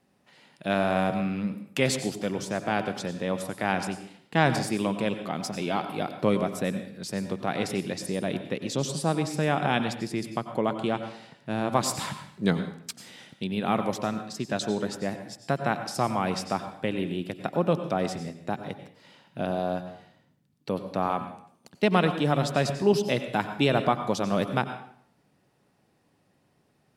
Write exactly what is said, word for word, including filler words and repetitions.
keskustelussa ja päätöksenteossa käänsi, käänsi silloin kelkkansa ja, ja toivat sen, sen tota esille siellä itse isossa salissa ja äänesti siis pakkolakia ää, vastaan. Joo. Niin, niin arvostan sitä suuresti ja tätä samaista peliliikettä odottaisin, että et, ää, tota, demaritkin harrastaisi, plus että vielä pakko sanoa, että mä